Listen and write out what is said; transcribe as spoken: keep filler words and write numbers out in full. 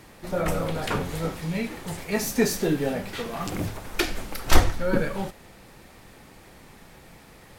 Teknik och S T-studierektor, va? Så är det. Och